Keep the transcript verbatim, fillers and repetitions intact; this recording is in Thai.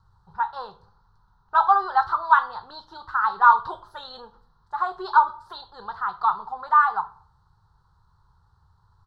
พระเอกเราก็รู้อยู่แล้วทั้งวันเนี่ยมีคิวถ่ายเราทุกซีนจะให้พี่เอาซีนอื่นมาถ่ายก่อนมันคงไม่ได้หรอก